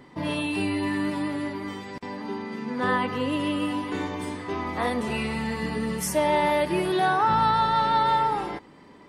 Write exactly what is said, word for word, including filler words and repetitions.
Maggie, and you said you loved